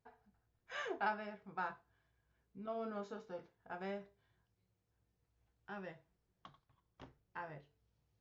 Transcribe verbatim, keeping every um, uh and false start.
A ver, va. No, no sos él. A ver. A ver. A ver.